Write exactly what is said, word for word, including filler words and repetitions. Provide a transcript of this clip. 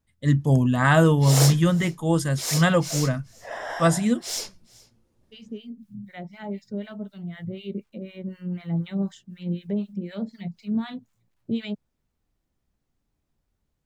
el poblado, un millón de cosas, una locura. ¿Tú has ido? Sí, sí, gracias a Dios tuve la oportunidad de ir en el año dos mil veintidós, si no estoy mal, y me